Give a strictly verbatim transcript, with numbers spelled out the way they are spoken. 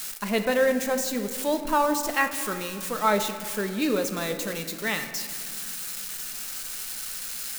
I had better entrust you with full powers to act for me, for I should prefer you as my attorney to grant.